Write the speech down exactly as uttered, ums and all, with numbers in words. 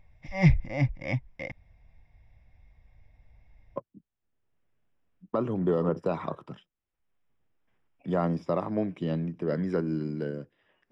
بالهم بيبقى مرتاح اكتر. يعني الصراحة ممكن يعني تبقى ميزة لل-